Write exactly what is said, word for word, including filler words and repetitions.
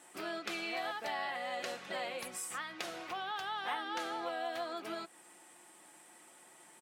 will be a better place, and the world, and the world will